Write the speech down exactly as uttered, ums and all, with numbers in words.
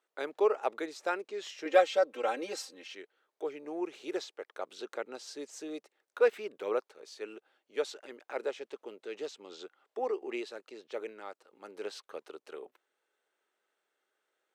أمۍ کوٚر افغانستان کِس شجاع شاہ درانی یَس نِش کوہ نور ہیرس پٮ۪ٹھ قبضہٕ کرنس سۭتۍ سۭتۍ کٲفی دولت حٲصِل یۄس أمۍ ارداہ شیٚتھ تہٕ کُنتٲجی ہَس منٛز پوٗرٕ اُڈیسا کِس جگن ناتھ مندرس خٲطرٕ ترٲو۔